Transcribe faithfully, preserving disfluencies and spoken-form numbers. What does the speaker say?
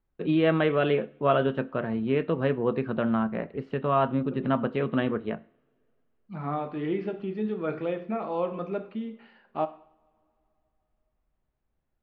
तो ईएमआई वाली वाला जो चक्कर है, ये तो भाई बहुत ही खतरनाक है। इससे तो आदमी को जितना बचे उतना ही बढ़िया। हाँ, तो यही सब चीजें जो वर्क लाइफ ना, और मतलब कि